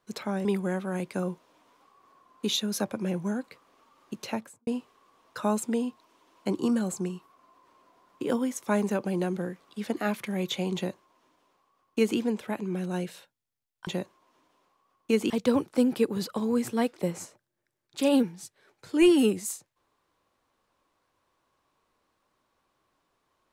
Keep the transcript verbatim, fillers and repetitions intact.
the time, me wherever I go. He shows up at my work, he texts me, calls me, and emails me. He always finds out my number, even after I change it. He has even threatened my life. He has e- I don't think it was always like this. James, please!